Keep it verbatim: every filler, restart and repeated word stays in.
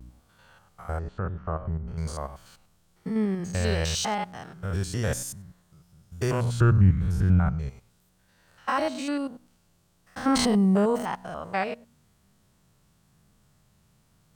还剩下名额。嗯，是。呃，yes。都是你是哪里 ？How did you come to know that though, right?